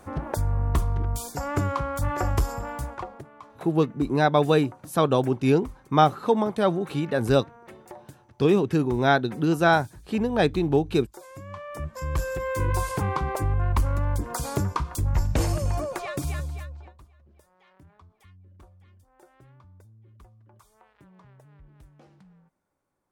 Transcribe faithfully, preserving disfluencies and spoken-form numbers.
Khu vực bị Nga bao vây sau đó bốn tiếng mà không mang theo vũ khí đạn dược. Tối hậu thư của Nga được đưa ra khi nước này tuyên bố kiểm